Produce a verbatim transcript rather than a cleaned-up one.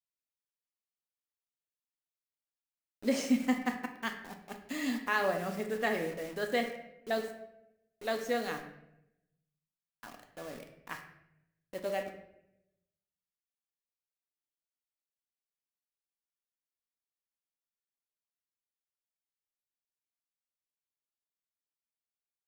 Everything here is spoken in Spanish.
Ah, bueno, que tú estás bien. Entonces, la, op- la opción A. Ah, bueno, está muy bien. Ah, te toca a ti.